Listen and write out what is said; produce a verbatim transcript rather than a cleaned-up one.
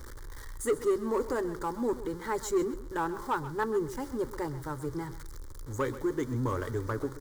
Dự kiến mỗi tuần có một đến hai chuyến đón khoảng năm nghìn khách nhập cảnh vào Việt Nam. Vậy quyết định mở lại đường bay quốc